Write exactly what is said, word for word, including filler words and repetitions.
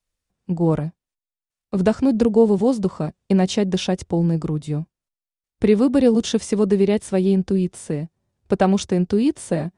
Горы. Вдохнуть другого воздуха и начать дышать полной грудью. При выборе лучше всего доверять своей интуиции, потому что интуиция